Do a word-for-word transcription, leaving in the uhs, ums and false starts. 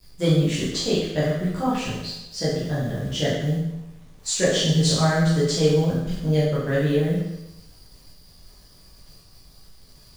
"Then you should take better precautions," said the unknown gently, stretching his arm to the table and picking up a breviary.